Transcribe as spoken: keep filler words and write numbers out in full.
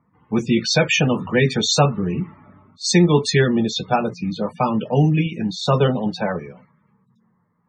With the exception of Greater Sudbury, single-tier municipalities are found only in southern Ontario.